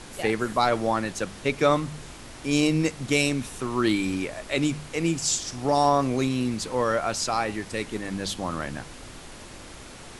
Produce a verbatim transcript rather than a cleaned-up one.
Yes. Favored by one. It's a pick'em in game three. Any any strong leans or a side you're taking in this one right now?